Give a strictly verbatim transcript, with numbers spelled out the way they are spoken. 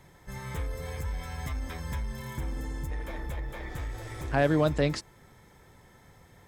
Hi, everyone. Thanks.